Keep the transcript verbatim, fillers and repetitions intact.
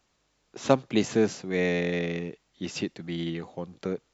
some places where is said to be haunted